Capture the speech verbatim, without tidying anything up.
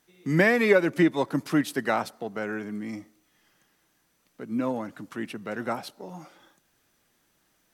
Many other people can preach the gospel better than me, but no one can preach a better gospel.